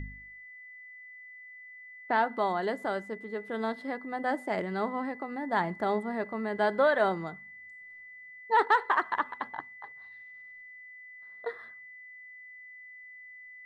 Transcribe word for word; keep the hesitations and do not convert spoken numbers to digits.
Tá bom, olha só, você pediu pra eu não te recomendar série, eu não vou recomendar, então eu vou recomendar Dorama.